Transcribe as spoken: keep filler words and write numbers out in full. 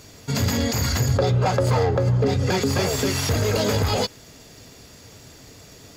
Big black soul, big big big big.